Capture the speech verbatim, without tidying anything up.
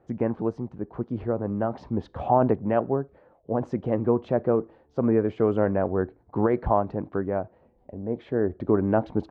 Thanks again for listening to the Quickie here on the Nucks Misconduct Network. Once again, go check out some of the other shows on our network. Great content for you. And make sure to go to Nucks Misconduct.